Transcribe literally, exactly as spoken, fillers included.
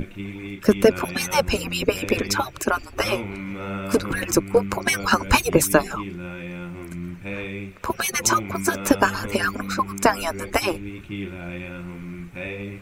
그때 포맨의 베이비 베이비를 처음 들었는데 그 노래를 듣고 포맨 광팬이 됐어요. 포맨의 첫 콘서트가 대학로 소극장이었는데